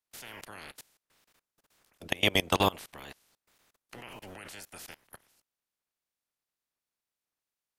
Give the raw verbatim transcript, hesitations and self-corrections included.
Same price. Do you mean the launch price? Well, which is the same price?